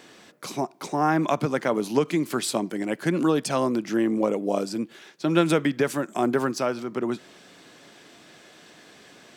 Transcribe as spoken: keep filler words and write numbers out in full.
cl- climb up it like I was looking for something, and I couldn't really tell in the dream what it was. And sometimes I'd be different on different sides of it, but it was